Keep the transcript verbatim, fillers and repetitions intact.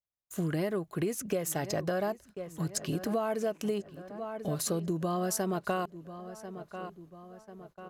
फुडें रोखडीच गॅसाच्या दरांत अचकीत वाड जातली असो दुबाव आसा म्हाका.